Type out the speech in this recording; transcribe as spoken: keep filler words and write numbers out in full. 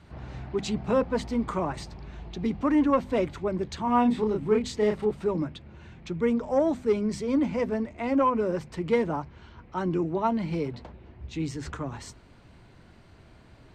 which he purposed in Christ, to be put into effect when the times will have reached their fulfillment, to bring all things in heaven and on earth together under one head, Jesus Christ.